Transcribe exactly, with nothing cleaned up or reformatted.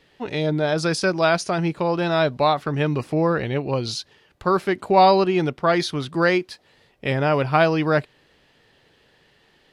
And as I said last time he called in, I bought from him before, and it was perfect quality, and the price was great, and I would highly recommend.